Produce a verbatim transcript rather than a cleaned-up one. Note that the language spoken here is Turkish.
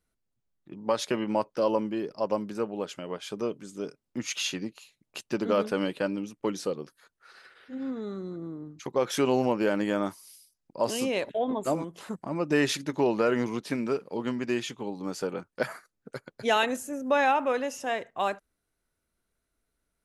Başka bir madde alan bir adam bize bulaşmaya başladı. Biz de üç kişiydik. Kilitledik Hı A T M'ye kendimizi, polisi aradık. Hmm. Çok aksiyon olmadı yani gene. Aslında İyi olmasın. Ama, ama değişiklik oldu. Her gün rutindi. O gün bir değişik oldu mesela. Yani siz bayağı böyle şey